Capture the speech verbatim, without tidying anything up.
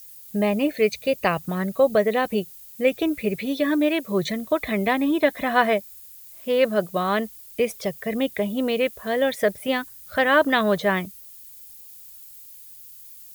मैंने फ्रिज के तापमान को बदला भी, लेकिन फिर भी यह मेरे भोजन को ठंडा नहीं रख रहा है। हे भगवान, इस चक्कर में कहीं मेरे फल और सब्जियां खराब ना हो जाएं।